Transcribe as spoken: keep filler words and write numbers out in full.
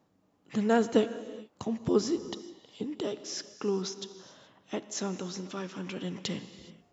The Nasdaq Composite Index closed at seven thousand five hundred ten.